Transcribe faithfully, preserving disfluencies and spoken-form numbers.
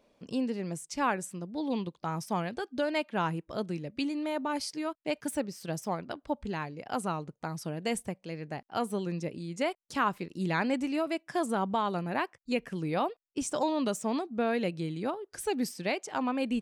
indirilmesi çağrısında bulunduktan sonra da Dönek Rahip adıyla bilinmeye başlıyor ve kısa bir süre sonra da popülerliği azaldıktan sonra destekleri de azalınca iyice kafir ilan ediliyor ve kazığa bağlanarak yakılıyor. İşte onun da sonu böyle geliyor. Kısa bir süreç ama Medici